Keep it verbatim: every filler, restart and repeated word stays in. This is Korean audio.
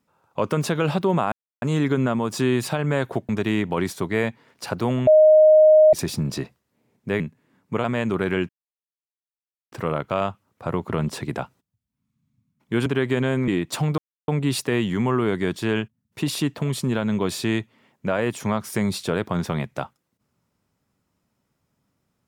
어떤 책을 하도 많이 읽은 나머지 삶의 곡들이 머릿속에 자동 있으신지. 내 무람의 노래를 들어라가 바로 그런 책이다. 요즘들에게는 이 청동기 시대의 유물로 여겨질 피씨통신이라는 것이 나의 중학생 시절에 번성했다.